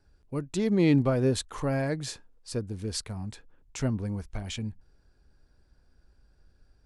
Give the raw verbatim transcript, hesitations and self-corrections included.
"What do you mean by this, Craggs?" said the Viscount, trembling with passion.